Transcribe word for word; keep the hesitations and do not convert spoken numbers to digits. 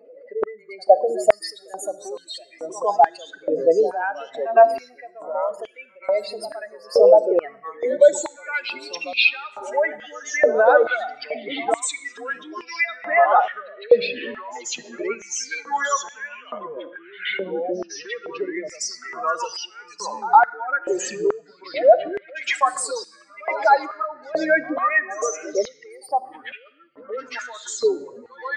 presidente da Comissão de Segurança Pública e Combate ao Crime Organizado, afirma que a proposta tem brechas para a redução da pena. Ele vai soltar gente que já foi condenada e conseguiu diminuir a pena. De organização criminosa. Agora, com esse novo projeto antifacção, vai cair para um ano e oito meses. Ele tem essa antifacção.